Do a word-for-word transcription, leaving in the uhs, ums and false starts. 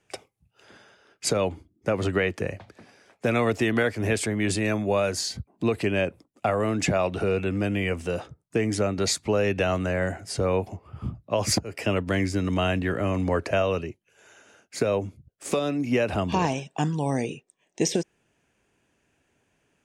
So that was a great day. Then over at the American History Museum was looking at our own childhood and many of the things on display down there. So also kind of brings into mind your own mortality. So fun yet humble. Hi, I'm Lori. This was